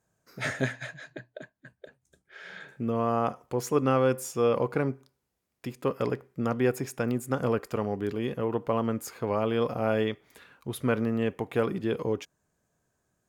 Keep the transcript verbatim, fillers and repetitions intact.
No a posledná vec, okrem týchto elekt- nabíjacích staníc na elektromobily, Europarlament schválil aj usmernenie, pokiaľ ide o